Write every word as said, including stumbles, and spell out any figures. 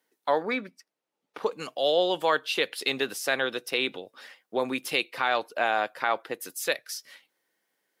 are we putting all of our chips into the center of the table when we take Kyle uh, Kyle Pitts at six?